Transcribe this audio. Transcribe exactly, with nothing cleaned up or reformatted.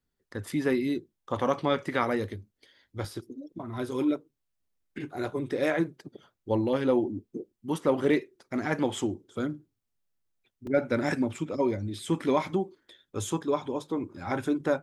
كانت في زي ايه قطرات ميه بتيجي عليا كده. بس في الآخر انا عايز اقول لك، انا كنت قاعد، والله لو بص لو غرقت انا قاعد مبسوط، فاهم؟ بجد انا قاعد مبسوط قوي، يعني الصوت لوحده، الصوت لوحده اصلا، عارف انت،